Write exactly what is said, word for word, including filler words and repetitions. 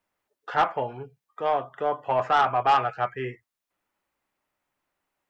ครับผมก็ก็พอทราบมาบ้างแล้วครับพี่